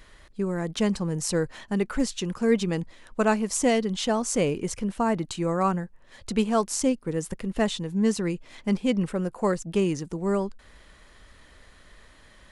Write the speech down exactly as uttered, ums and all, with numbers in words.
You are a gentleman, sir, and a Christian clergyman. What I have said and shall say is confided to your honour, to be held sacred as the confession of misery, and hidden from the coarse gaze of the world.